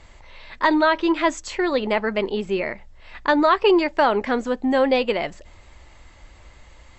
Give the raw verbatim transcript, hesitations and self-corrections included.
Unlocking has truly never been easier. Unlocking your phone comes with no negatives.